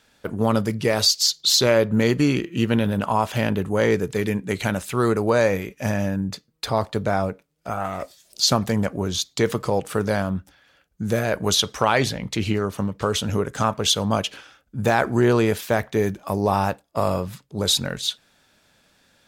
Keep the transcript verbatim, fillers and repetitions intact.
One of the guests said, maybe even in an offhanded way, that they didn't, they kind of threw it away and talked about uh, something that was difficult for them that was surprising to hear from a person who had accomplished so much. That really affected a lot of listeners.